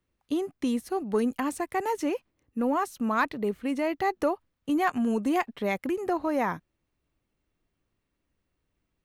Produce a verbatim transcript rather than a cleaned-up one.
ᱤᱧ ᱛᱤᱥᱦᱚᱸ ᱵᱟᱹᱧ ᱟᱸᱥ ᱟᱠᱟᱱᱟ ᱡᱮ ᱱᱚᱶᱟ ᱥᱢᱟᱨᱴ ᱨᱮᱯᱷᱨᱤᱡᱟᱨᱮᱴᱚᱨ ᱫᱚ ᱤᱧᱟᱹᱜ ᱢᱩᱫᱤᱭᱟᱜ ᱴᱨᱮᱠ ᱨᱮᱧ ᱫᱚᱦᱚᱭᱟ ᱾